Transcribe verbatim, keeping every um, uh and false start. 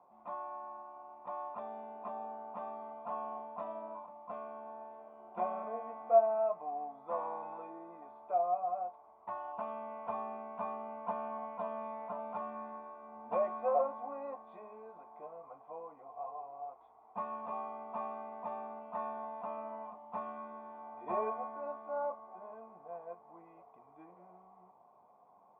Isn't there something that we can do?